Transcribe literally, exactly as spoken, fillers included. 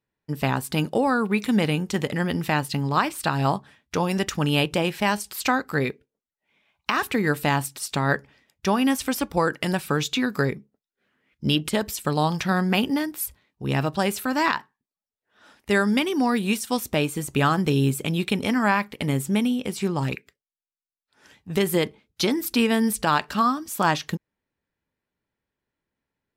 fasting or recommitting to the intermittent fasting lifestyle, join the twenty-eight day Fast Start group. After your fast start, join us for support in the first year group. Need tips for long-term maintenance? We have a place for that. There are many more useful spaces beyond these, and you can interact in as many as you like. Visit jenstevens dot com slash